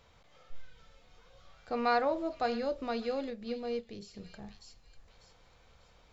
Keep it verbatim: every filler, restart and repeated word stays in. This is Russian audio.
комарово поет мое любимая песенка